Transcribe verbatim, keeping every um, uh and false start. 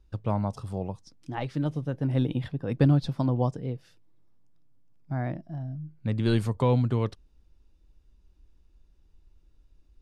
de plan had gevolgd? Nou, ik vind dat altijd een hele ingewikkelde. Ik ben nooit zo van de what if. Maar... Uh... Nee, die wil je voorkomen door het